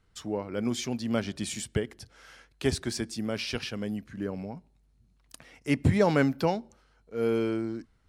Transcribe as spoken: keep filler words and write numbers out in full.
Soit la notion d'image était suspecte. Qu'est-ce que cette image cherche à manipuler en moi? Et puis, en même temps, euh,